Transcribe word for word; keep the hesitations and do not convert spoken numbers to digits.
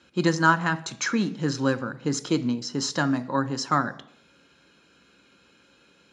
He does not have to treat his liver, his kidneys, his stomach, or his heart.